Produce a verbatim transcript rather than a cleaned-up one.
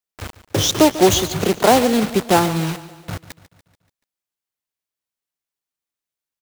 Что кушать при правильном питании?